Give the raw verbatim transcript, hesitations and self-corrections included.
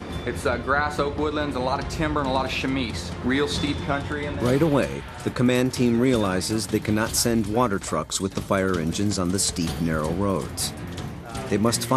It's uh, grass oak woodlands, a lot of timber, and a lot of chamise. Real steep country in there. Right away, the command team realizes they cannot send water trucks with the fire engines on the steep, narrow roads. They must find